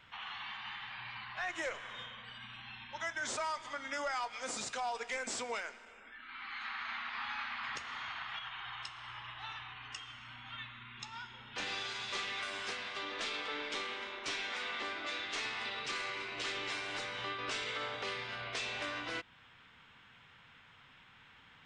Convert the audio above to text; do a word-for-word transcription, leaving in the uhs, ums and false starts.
Thank you. We're going to do a song from the new album. This is called Against the Wind.